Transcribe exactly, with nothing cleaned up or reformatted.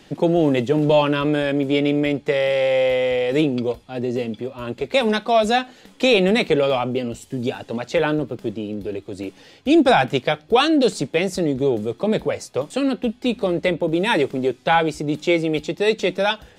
Comune, John Bonham, mi viene in mente Ringo ad esempio anche, che è una cosa che non è che loro abbiano studiato, ma ce l'hanno proprio di indole così. In pratica, quando si pensano i groove come questo, sono tutti con tempo binario, quindi ottavi, sedicesimi eccetera eccetera,